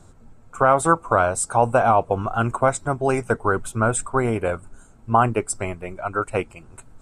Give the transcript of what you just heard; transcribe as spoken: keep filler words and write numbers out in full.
Trouser Press called the album unquestionably the group's most creative, mind-expanding undertaking.